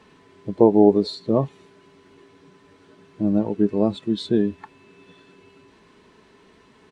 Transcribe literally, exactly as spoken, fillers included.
above all this stuff, and that will be the last we see.